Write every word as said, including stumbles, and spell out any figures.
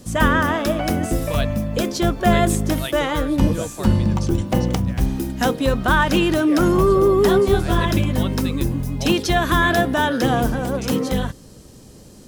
size, but it's your best like, defense. Like, part of me that says like that. Help your body to yeah, move. So, Help your body I, I think one thing teach you how to about love. Teach you